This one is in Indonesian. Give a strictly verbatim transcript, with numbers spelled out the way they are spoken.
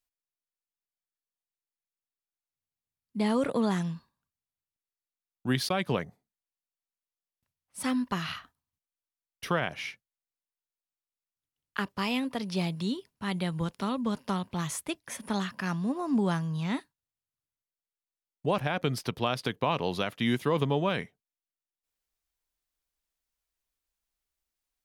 Daur ulang. Recycling. Sampah. Trash. Apa yang terjadi pada botol-botol plastik setelah kamu membuangnya? What happens to plastic bottles after you throw them away?